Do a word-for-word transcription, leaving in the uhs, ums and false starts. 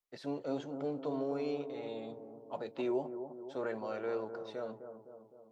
Es un, es un punto muy eh, objetivo sobre el modelo de educación.